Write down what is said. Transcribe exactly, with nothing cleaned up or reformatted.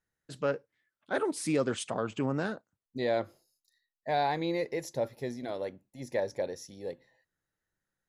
but I don't see other stars doing that. Yeah. Uh, I mean, it, it's tough because, you know, like these guys got to see like